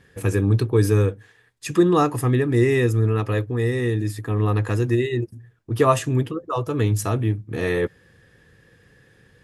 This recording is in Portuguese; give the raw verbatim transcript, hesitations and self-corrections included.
Fazendo muita coisa, tipo, indo lá com a família mesmo, indo na praia com eles, ficando lá na casa deles. O que eu acho muito legal também, sabe?